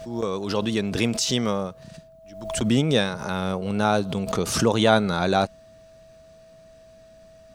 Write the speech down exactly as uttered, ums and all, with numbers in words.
Euh, aujourd'hui, il y a une Dream Team euh, du Booktubing. Euh, on a donc Florian à la